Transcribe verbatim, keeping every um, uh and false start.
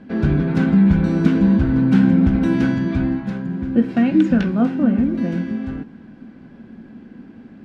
The fangs are lovely, aren't they?